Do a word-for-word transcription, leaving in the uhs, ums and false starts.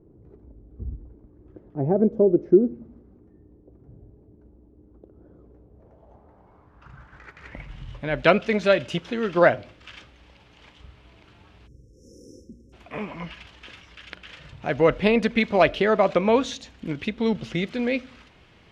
I haven't told the truth. And I've done things that I deeply regret. I brought pain to people I care about the most, and the people who believed in me.